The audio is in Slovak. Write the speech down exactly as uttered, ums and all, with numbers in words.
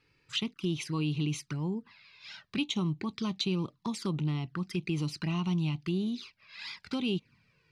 všetkých svojich listov, pričom potlačil osobné pocity zo správania tých, ktorí